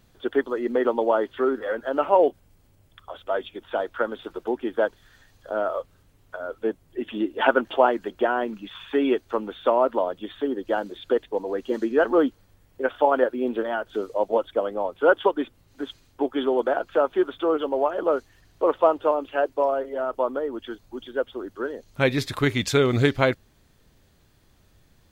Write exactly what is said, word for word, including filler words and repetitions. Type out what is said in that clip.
to people that you meet on the way through there. And, and the whole, I suppose you could say, premise of the book is that, uh, uh, that if you haven't played the game, you see it from the sidelines. You see the game, the spectacle on the weekend, but you don't really you know, find out the ins and outs of, of what's going on. So that's what this this book is all about. So a few of the stories on the way, a lot of, a lot of fun times had by uh, by me, which was which is absolutely brilliant. Hey, just a quickie too, and who paid